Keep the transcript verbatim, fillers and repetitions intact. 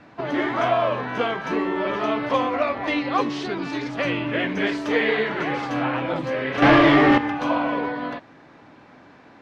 The ruler of the oceans is he. In mysterious fathom they